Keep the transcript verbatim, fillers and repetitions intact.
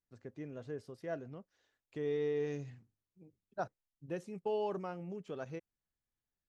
los que tienen las redes sociales, ¿no? Que ah, desinforman mucho a la gente,